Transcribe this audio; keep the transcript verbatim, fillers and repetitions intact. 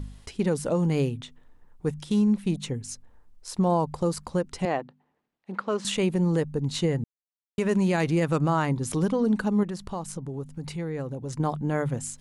Tito's own age, with keen features, small, close-clipped head, and close-shaven lip and chin, given the idea of a mind as little encumbered as possible with material that was not nervous.